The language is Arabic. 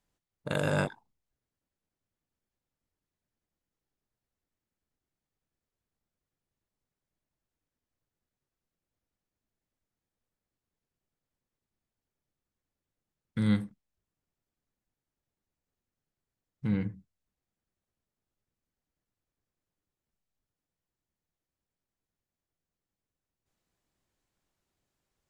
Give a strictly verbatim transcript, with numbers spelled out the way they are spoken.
آه، مم. مم.